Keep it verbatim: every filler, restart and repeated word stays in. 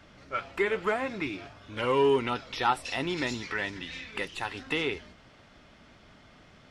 Get a brandy. No, not just any many brandy. Get Charité.